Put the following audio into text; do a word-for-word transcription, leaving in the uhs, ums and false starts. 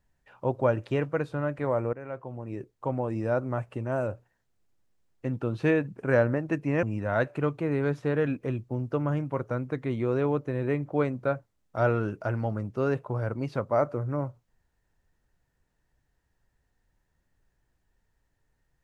o cualquier persona que valore la comuni- comodidad más que nada. Entonces, realmente tiene unidad, creo que debe ser el, el punto más importante que yo debo tener en cuenta al, al momento de escoger mis zapatos, ¿no?